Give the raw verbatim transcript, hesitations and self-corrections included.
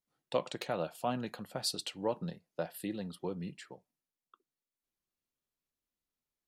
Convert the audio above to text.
Doctor Keller finally confesses to Rodney their feelings were mutual.